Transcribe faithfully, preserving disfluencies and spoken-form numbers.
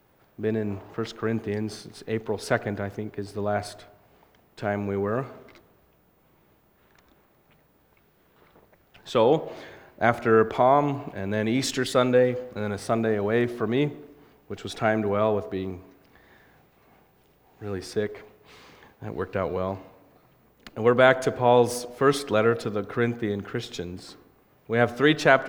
been in First Corinthians. It's April second, I think, is the last time we were. So, after Palm, and then Easter Sunday, and then a Sunday away for me, which was timed well with being really sick. That worked out well. And we're back to Paul's first letter to the Corinthian Christians. We have three chapters